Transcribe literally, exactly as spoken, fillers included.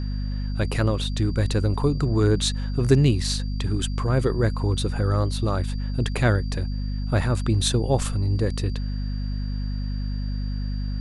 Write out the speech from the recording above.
I cannot do better than quote the words of the niece to whose private records of her aunt's life and character I have been so often indebted.